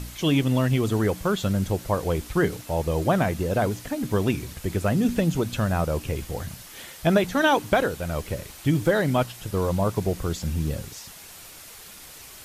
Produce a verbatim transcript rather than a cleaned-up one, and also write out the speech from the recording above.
actually even learn he was a real person until partway through, although when I did, I was kind of relieved because I knew things would turn out okay for him. And they turn out better than okay, due very much to the remarkable person he is.